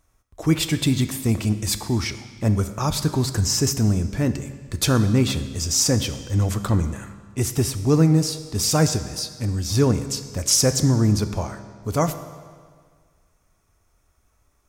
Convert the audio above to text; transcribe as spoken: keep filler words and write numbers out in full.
Quick strategic thinking is crucial, and with obstacles consistently impending, determination is essential in overcoming them. It's this willingness, decisiveness, and resilience that sets Marines apart. With our